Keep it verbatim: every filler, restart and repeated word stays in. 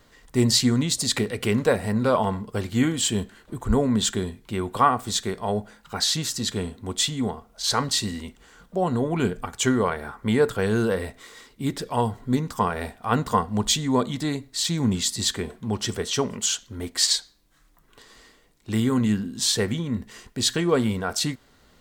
Den zionistiske agenda handler om religiøse, økonomiske, geografiske og racistiske motiver samtidig, hvor nogle aktører er mere drevet af et og mindre af andre motiver i det zionistiske motivationsmix. Leonid Savin beskriver i en artikel